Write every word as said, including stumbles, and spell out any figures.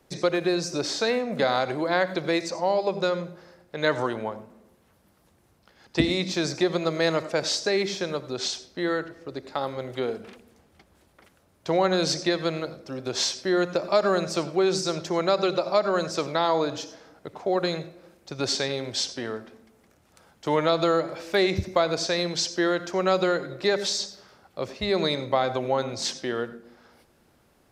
but it is the same God who activates all of them and everyone. To each is given the manifestation of the Spirit for the common good. To one is given through the Spirit the utterance of wisdom, to another the utterance of knowledge according to the same Spirit. To another faith by the same Spirit, to another gifts of healing by the one Spirit,